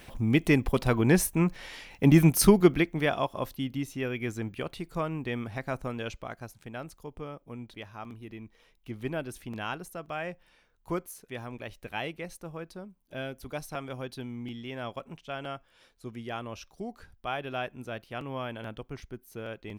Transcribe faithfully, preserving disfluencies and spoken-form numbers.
mit den Protagonisten. In diesem Zuge blicken wir auch auf die diesjährige Symbioticon, dem Hackathon der Sparkassenfinanzgruppe, und wir haben hier den Gewinner des Finales dabei. Kurz, wir haben gleich drei Gäste heute. Äh, zu Gast haben wir heute Milena Rottensteiner sowie Janosch Krug. Beide leiten seit Januar in einer Doppelspitze den